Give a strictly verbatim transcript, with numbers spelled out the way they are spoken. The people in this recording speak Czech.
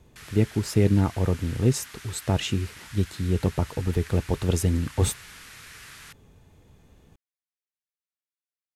věku se jedná o rodný list, u starších dětí je to pak obvykle potvrzení o